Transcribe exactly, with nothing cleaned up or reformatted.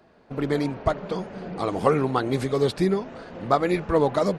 El primer impacto, a lo mejor en un magnífico destino, va a venir provocado